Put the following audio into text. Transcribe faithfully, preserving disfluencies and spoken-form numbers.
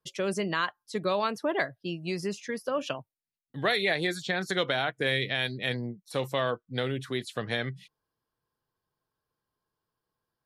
chosen not to go on Twitter. He uses Truth Social. Right. Yeah. He has a chance to go back. They and and so far, no new tweets from him.